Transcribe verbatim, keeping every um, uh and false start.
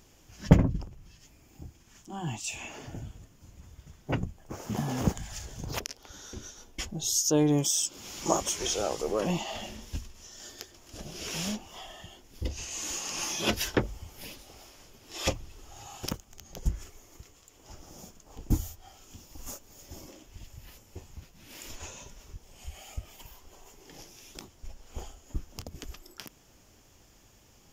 Right. Let's throw those batteries out of the way.